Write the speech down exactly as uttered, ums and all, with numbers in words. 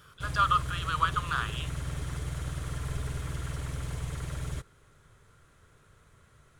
แล้วจะเอาดนตรีไปไว้ตรงไหน